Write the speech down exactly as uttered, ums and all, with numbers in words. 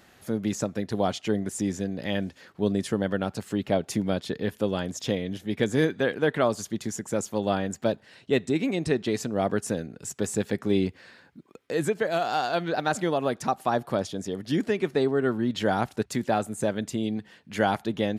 It would be something to watch during the season, and we'll need to remember not to freak out too much if the lines change, because it, there there could always just be two successful lines. But yeah, digging into Jason Robertson specifically, is it fair? Uh, I'm, I'm asking you a lot of like top five questions here. Do you think if they were to redraft the two thousand seventeen draft again,